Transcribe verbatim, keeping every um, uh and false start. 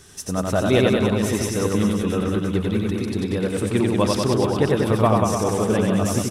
Att ledande nazister och opinionsbildare blev ytterligare för grova språket eller för vanska och förvränga nazister.